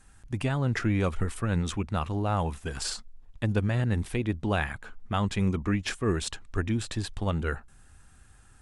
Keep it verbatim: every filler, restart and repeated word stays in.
The gallantry of her friends would not allow of this, and the man in faded black, mounting the breach first, produced his plunder.